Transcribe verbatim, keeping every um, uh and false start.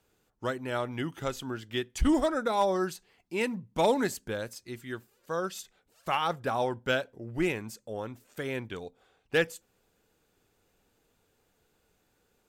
Right now, new customers get two hundred dollars in bonus bets if your first five dollar bet wins on FanDuel. That's